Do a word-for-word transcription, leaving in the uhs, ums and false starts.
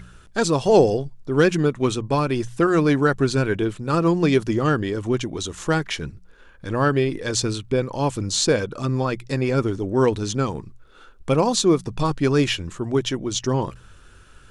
As a whole, the regiment was a body thoroughly representative not only of the army of which it was a fraction, an army, as has been often said, unlike any other the world has known, but also of the population from which it was drawn.